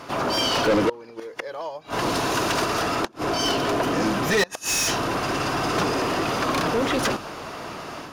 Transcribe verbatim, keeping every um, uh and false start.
gonna go anywhere at all. And this, what you think?